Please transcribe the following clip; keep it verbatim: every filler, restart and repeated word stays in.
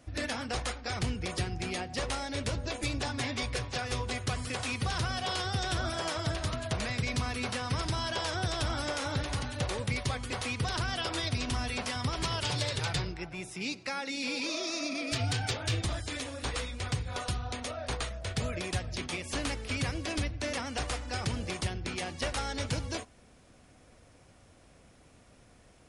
ढांडा पक्का हुंदी जांदी आ जवान दुध पींदा मैं भी कच्चा ओ भी पटती बहारा मैं भी मारी जावा मारा ओ भी पटती बहारा मैं भी मारी जावा मारा ले ला रंग दी सी काली कुड़ी रच के सनखी रंग मित्रां दा पक्का हुंदी जांदी आ जवान दुध